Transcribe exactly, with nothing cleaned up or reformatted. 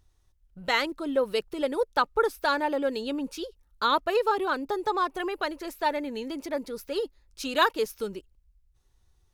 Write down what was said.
బ్యాంకుల్లో వ్యక్తులను తప్పుడు స్థానాలలో నియమించి, ఆపై వారు అంతంత మాత్రమే పని చేస్తారని నిందించడం చూస్తే చిరాకేస్తుంది.